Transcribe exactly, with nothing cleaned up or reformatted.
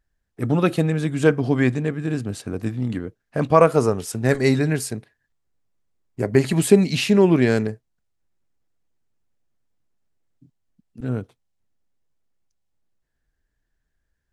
E bunu da kendimize güzel bir hobi edinebiliriz mesela dediğin gibi. Hem para kazanırsın hem eğlenirsin. Ya belki bu senin işin olur yani. Evet.